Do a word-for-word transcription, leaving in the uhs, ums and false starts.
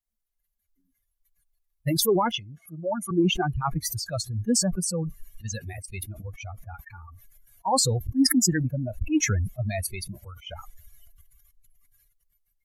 Thanks for watching. For more information on topics discussed in this episode, visit Matt's Basement Workshop dot com. Also, please consider becoming a patron of Matt's Basement Workshop.